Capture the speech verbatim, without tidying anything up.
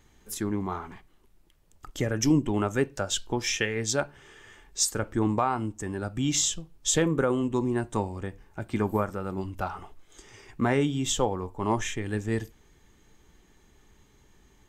azioni umane, che ha raggiunto una vetta scoscesa, strapiombante nell'abisso, sembra un dominatore a chi lo guarda da lontano, ma egli solo conosce le vertigini